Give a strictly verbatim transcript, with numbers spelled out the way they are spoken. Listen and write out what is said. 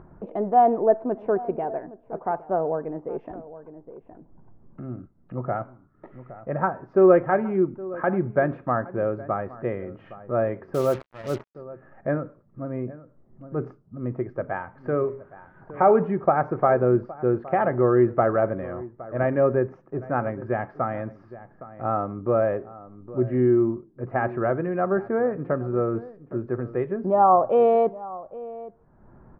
and then let's mature together across the organization. Mm, okay. Okay. And how, so like how do you how do you benchmark those by stage? Like so let's let's and let me let's let me take a step back. So how would you classify those those categories by revenue? And I know that it's not an exact science, um, but would you attach a revenue number to it in terms of those those different stages? No, it's